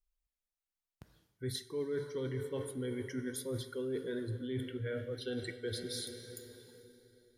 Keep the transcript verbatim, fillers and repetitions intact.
which colorectal reflux may be treated surgically and is believed to have a genetic basis.